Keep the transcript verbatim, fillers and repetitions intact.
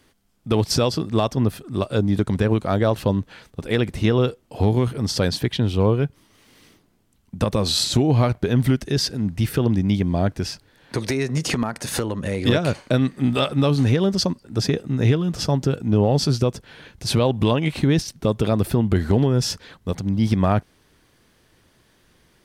dat wordt zelfs later in, de, in die documentaire ook aangehaald van dat eigenlijk het hele horror- en science-fiction genre dat dat zo hard beïnvloed is in die film die niet gemaakt is. Toch deze niet gemaakte film eigenlijk. Ja, en dat, dat, is een heel interessant, dat is een heel interessante nuance. Is dat het is wel belangrijk geweest dat er aan de film begonnen is, omdat hem niet gemaakt